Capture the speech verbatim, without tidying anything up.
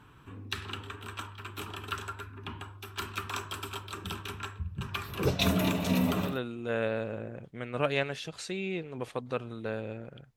ال- من رأيي أنا الشخصي إن بفضل